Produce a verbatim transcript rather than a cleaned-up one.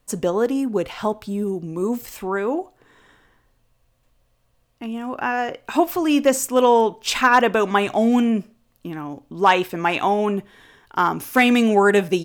ability would help you move through. And, you know, uh, hopefully this little chat about my own, you know, life and my own um, framing word of the